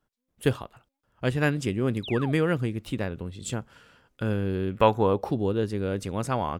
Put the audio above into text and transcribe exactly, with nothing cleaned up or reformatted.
最好的了，而且它能解决问题。国内没有任何一个替代的东西，像呃，包括库珀的这个景光纱网，